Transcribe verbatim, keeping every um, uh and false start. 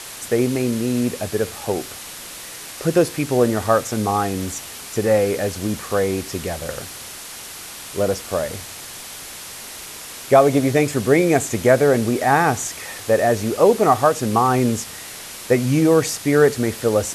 They may need a bit of hope. Put those people in your hearts and minds today as we pray together. Let us pray. God, we give you thanks for bringing us together, and we ask that as you open our hearts and minds, that your Spirit may fill us